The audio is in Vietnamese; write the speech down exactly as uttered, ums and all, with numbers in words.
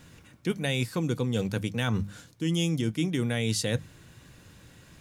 Trước nay không được công nhận tại Việt Nam. Tuy nhiên, dự kiến điều này sẽ